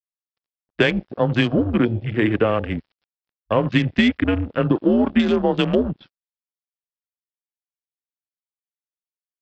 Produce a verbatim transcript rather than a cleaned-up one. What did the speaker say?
Denk aan zijn wonderen die hij gedaan heeft, aan zijn tekenen en de oordelen van zijn mond.